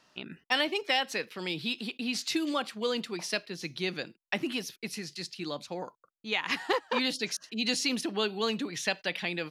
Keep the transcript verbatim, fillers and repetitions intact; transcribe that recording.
And I think that's it for me. He, he he's too much willing to accept as a given. I think it's it's his just he loves horror. Yeah, he just he just seems to be willing to accept a kind of